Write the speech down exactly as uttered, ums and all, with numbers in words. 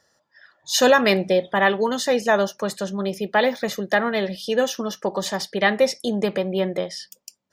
Solamente para algunos aislados puestos municipales resultaron elegidos unos pocos aspirantes independientes.